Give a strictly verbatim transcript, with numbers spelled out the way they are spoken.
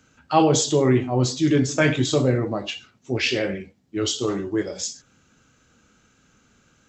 our story. Our students, thank you so very much for sharing your story with us.